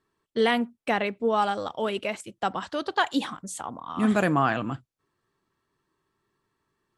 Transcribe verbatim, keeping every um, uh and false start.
länkkäripuolella oikeasti tapahtuu tota ihan samaa. Ympäri maailma.